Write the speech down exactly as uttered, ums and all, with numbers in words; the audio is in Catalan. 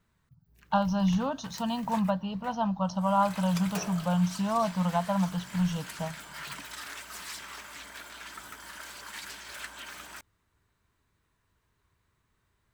Els ajuts són incompatibles amb qualsevol altre ajut o subvenció atorgat al mateix projecte.